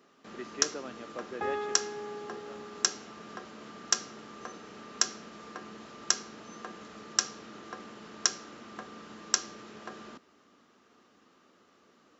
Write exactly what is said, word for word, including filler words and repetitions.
Преследование по горячим следам.